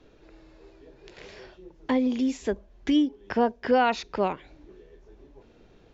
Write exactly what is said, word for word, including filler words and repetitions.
алиса ты какашка